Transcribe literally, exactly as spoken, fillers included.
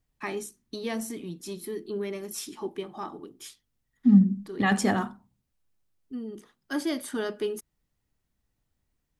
还是一样是雨季，就是因为那个气候变化的问题。嗯，了对，解了。嗯，而且除了冰。